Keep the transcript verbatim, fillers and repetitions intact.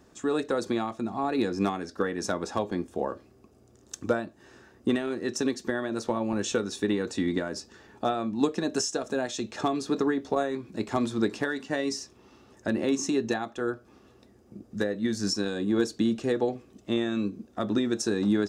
which really throws me off, and the audio is not as great as I was hoping for. But you know, it's an experiment. That's why I want to show this video to you guys. Um, looking at the stuff that actually comes with the Replay, it comes with a carry case, an A C adapter that uses a U S B cable, and I believe it's a U